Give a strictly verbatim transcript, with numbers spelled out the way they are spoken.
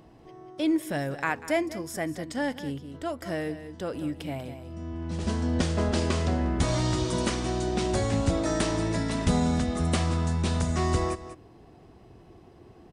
info at dental centre turkey dot co dot U K.